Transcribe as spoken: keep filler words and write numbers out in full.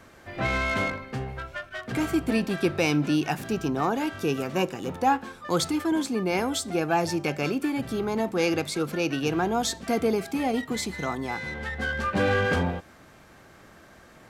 Κάθε Τρίτη και Πέμπτη αυτή την ώρα και για δέκα λεπτά ο Στέφανος Λινέος διαβάζει τα καλύτερα κείμενα που έγραψε ο Φρέντι Γερμανός τα τελευταία είκοσι χρόνια.